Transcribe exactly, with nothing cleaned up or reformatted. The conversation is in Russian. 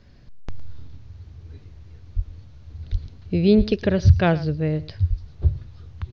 винтик рассказывает